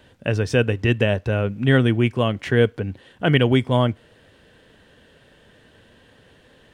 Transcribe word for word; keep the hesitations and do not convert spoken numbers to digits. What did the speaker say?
as I said, they did that uh, nearly week-long trip. And, I mean, a week-long